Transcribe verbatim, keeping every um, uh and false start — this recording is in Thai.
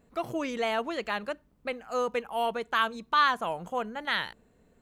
ก็คุยแล้วผู้จัดการก็เป็นเออเป็นออไปตามอีป้าสองคนนั่นน่ะ